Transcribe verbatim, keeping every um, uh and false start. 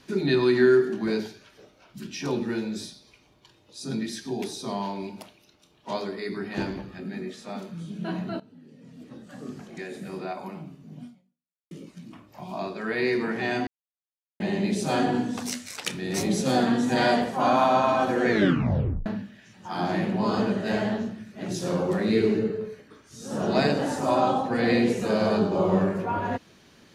Familiar with the children's Sunday school song, Father Abraham had many sons? You guys know that one? Father Abraham, many sons, many sons had Father Abraham. I am one of them, and so are you. So let's all praise the Lord.